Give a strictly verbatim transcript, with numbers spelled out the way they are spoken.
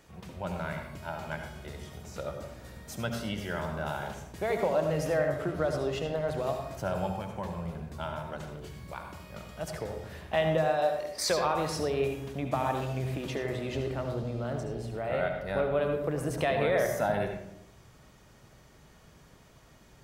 one nine uh, magnification, so it's much easier on the eyes. Very cool. And is there an improved resolution in there as well? It's a one point four million uh, resolution. Wow. Yeah. That's cool. And uh, so, so obviously, new body, new features usually comes with new lenses, right? Correct, yeah. What, what, what is this guy We're here? Excited.